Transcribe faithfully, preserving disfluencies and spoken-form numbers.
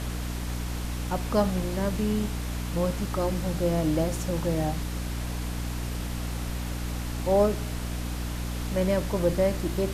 आपका मिलना भी बहुत ही कम हो गया, लेस हो गया। और मैंने आपको बताया कि एक